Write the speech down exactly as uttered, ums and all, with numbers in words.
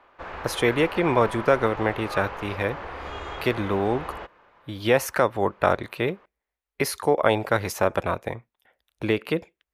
Australia کی موجودہ government یہ چاہتی ہے کہ لوگ یس کا ووٹ ڈال کے اس کو آئین کا حصہ بنا دیں، لیکن